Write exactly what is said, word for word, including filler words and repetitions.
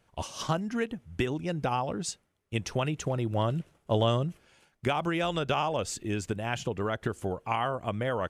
one hundred billion dollars in twenty twenty-one alone. Gabriel Nadales is the national director for Our America.